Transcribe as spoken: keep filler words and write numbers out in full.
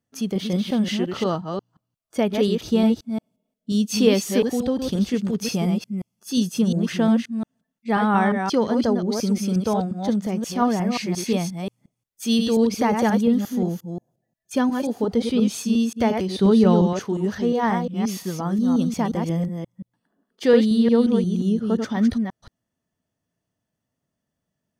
记的神圣时刻。在这一天，一切似乎都停滞不前，寂静无声。然而救恩的无形行动正在悄然实现。基督下降阴府，将复活的讯息带给所有处于黑暗与死亡阴影下的人。这一有礼仪和传统